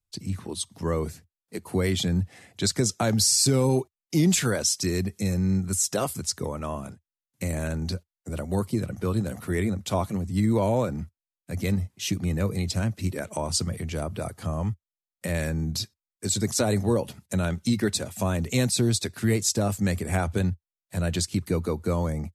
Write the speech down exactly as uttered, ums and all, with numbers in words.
equals growth equation, just because I'm so interested in the stuff that's going on and that I'm working, that I'm building, that I'm creating, that I'm talking with you all. And again, shoot me a note anytime, Pete at awesome at your job dot com. And it's an exciting world, and I'm eager to find answers, to create stuff, make it happen. And I just keep go, go, going.